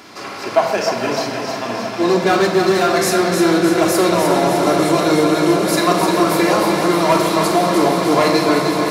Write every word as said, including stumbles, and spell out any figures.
C'est parfait, c'est bien sûr. Pour nous permettre d'aider un maximum de, de personnes, on a besoin de, de nous. C'est maintenant qu'on le fait, on aura du financement pour, pour aider.